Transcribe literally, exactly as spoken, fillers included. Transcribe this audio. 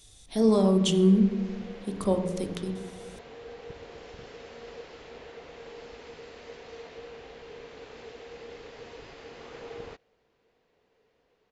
"Hello, June," he called thickly.